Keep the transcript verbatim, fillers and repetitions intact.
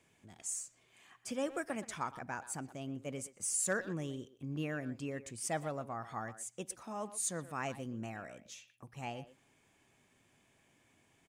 Today we're going to talk about something that is certainly near and dear to several of our hearts. It's called surviving marriage, okay?